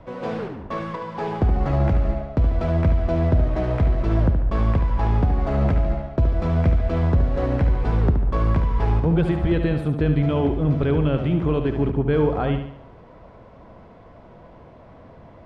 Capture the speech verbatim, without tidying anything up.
Bun găsit, prieteni, suntem din nou împreună dincolo de curcubeu aici